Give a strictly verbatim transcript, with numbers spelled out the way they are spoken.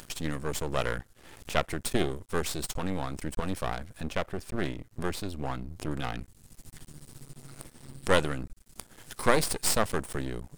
Universal Letter, chapter two, verses twenty-one through twenty-five, and chapter three, verses one through nine. Brethren, Christ suffered for you,